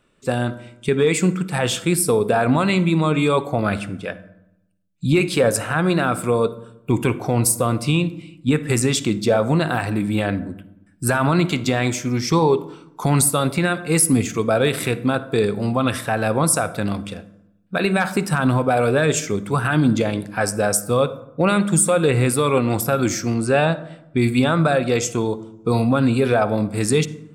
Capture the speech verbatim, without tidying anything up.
که بهشون تو تشخیص و درمان این بیماری‌ها کمک میکرد. یکی از همین افراد دکتر کنستانتین یه پزشک جوان اهل وین بود. زمانی که جنگ شروع شد، کنستانتین هم اسمش رو برای خدمت به عنوان خلبان ثبت نام کرد. ولی وقتی تنها برادرش رو تو همین جنگ از دست داد، اونم تو سال هزار و نهصد و شانزده به وین برگشت و به عنوان یه روانپزشک